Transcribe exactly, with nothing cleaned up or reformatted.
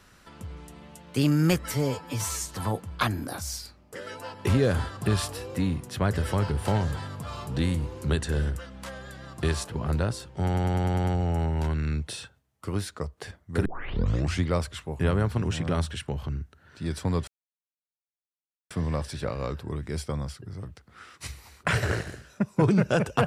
Die Mitte ist woanders. Hier ist die zweite Folge von Die Mitte ist woanders und... Grüß Gott. Wir haben Uschi Glas gesprochen. Ja, wir haben von Uschi ja. Glas gesprochen. Die jetzt hundertfünfundachtzig Jahre alt wurde. Gestern hast du gesagt. hundertachtzig